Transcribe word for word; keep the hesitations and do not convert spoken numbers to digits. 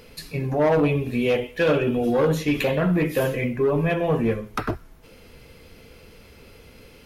Involving reactor removal, she cannot be turned into a memorial.